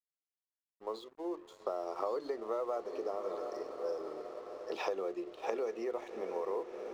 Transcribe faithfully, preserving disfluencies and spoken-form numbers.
مضبوط، فهاقول لِك بقى بعد كده عملت إيه ال الحلوة دي، الحلوة دي راحت من وراه